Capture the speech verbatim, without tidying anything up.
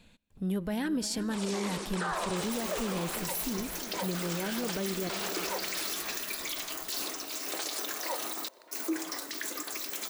Nyumba ya mĩcemanio ya kĩmabũrũri ya K I C C nĩ ĩmwe ya nyũmba iria